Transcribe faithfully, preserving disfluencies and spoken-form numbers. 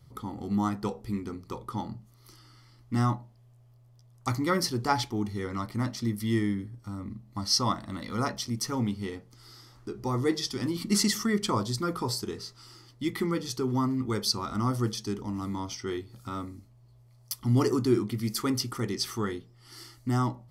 or my dot pingdom dot com. Now, I can go into the dashboard here and I can actually view um, my site, and it will actually tell me here that by registering, and you, this is free of charge, there's no cost to this. You can register one website, and I've registered Online Mastery, um, and what it will do, it will give you twenty credits free. Now,